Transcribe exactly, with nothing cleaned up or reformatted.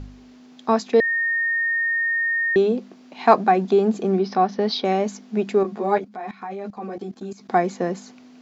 Australia helped by gains in resources shares which were buoyed by higher commodities prices